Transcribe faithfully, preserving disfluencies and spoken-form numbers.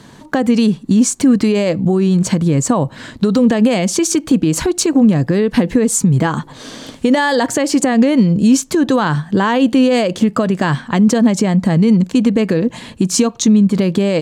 가들이 이스트우드에 모인 자리에서 노동당의 씨씨티비 설치 공약을 발표했습니다. 이날 락살 시장은 이스트우드와 라이드의 길거리가 안전하지 않다는 피드백을 이 지역 주민들에게